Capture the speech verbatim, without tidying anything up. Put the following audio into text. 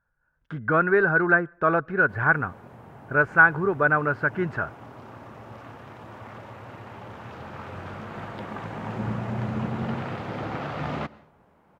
कि गनवेलहरूलाई तलतिर झार्न र साँघुरो बनाउन सकिन्छ।